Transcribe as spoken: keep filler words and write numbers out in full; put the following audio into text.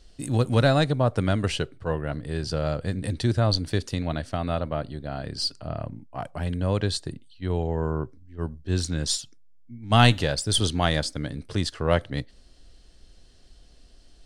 What what I like about the membership program is uh, in, in two thousand fifteen, when I found out about you guys, um, I, I noticed that your your business, my guess, this was my estimate, and please correct me,